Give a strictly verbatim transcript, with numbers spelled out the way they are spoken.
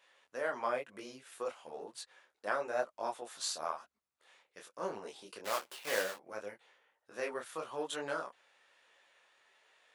There might be footholds down that awful facade, if only he could not care whether they were footholds or no.